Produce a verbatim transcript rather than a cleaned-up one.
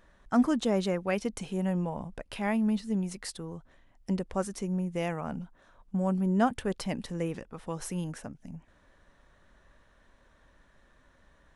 Uncle J J waited to hear no more, but carrying me to the music stool and depositing me thereon, warned me not to attempt to leave it before singing something.